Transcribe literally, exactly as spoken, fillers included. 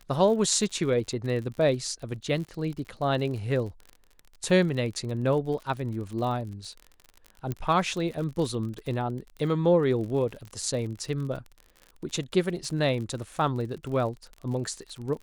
The hall was situated near the base of a gently declining hill, terminating a noble avenue of limes, and partially embosomed in an immemorial wood of the same timber, which had given its name to the family that dwelt amongst its